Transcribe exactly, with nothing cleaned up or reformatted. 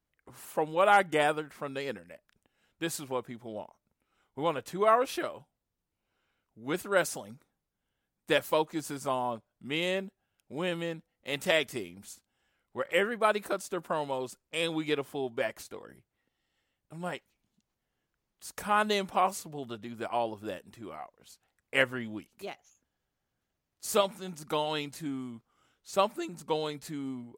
from what I gathered from the internet, this is what people want. We want a two-hour show with wrestling that focuses on men, women, and tag teams, where everybody cuts their promos and we get a full backstory. I'm like, it's kind of impossible to do the, all of that in two hours every week. Yes. Something's going to, something's going to